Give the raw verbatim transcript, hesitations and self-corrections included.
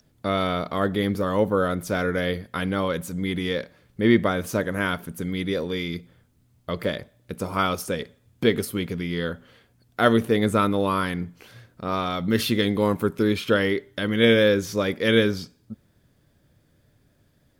uh, our games are over on Saturday, I know it's immediate. Maybe by the second half, it's immediately, okay, it's Ohio State. Biggest week of the year. Everything is on the line. Uh, Michigan going for three straight. I mean, it is like, it is